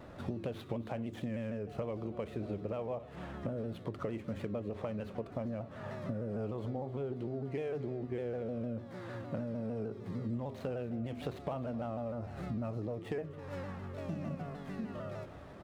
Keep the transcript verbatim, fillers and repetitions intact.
Też spontanicznie cała grupa się zebrała, spotkaliśmy się, bardzo fajne spotkania, rozmowy długie, długie noce nieprzespane na, na zlocie.